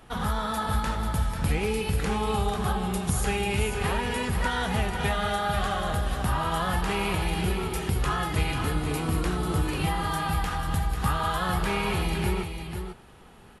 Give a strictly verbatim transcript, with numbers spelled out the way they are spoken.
देखो हमसे करता है प्यार, हालेलुया हालेलुया।